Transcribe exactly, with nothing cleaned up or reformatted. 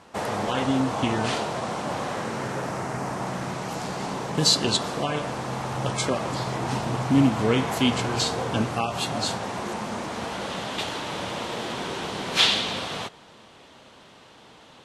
The lighting here. This is quite a truck with many great features and options.